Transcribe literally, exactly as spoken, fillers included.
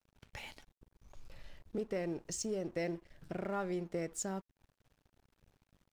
Miten sienten ravinteet saa